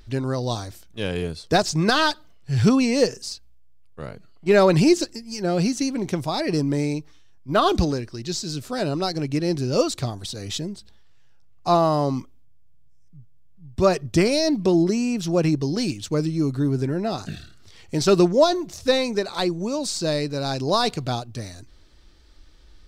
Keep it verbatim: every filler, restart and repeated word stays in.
in real life. Yeah, he is. That's not who he is. Right. You know, and he's, you know, he's even confided in me non-politically, just as a friend. I'm not going to get into those conversations. Um, but Dan believes what he believes, whether you agree with it or not. And so the one thing that I will say that I like about Dan